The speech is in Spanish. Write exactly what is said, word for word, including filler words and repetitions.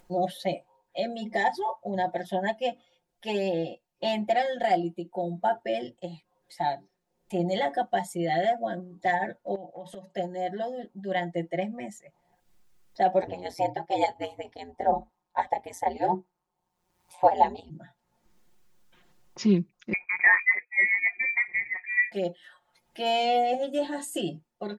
no sé, en mi caso, una persona que, que entra al reality con un papel, es, o sea, tiene la capacidad de aguantar o, o sostenerlo durante tres meses. O sea, porque yo siento que ella desde que entró hasta que salió fue la misma. Sí. Que, que ella es así, porque